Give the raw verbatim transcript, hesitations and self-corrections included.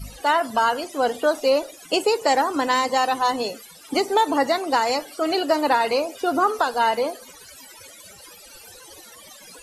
लगातार बाईस वर्षों से इसी तरह मनाया जा रहा है, जिसमें भजन गायक सुनील गंगराड़े, शुभम पगारे,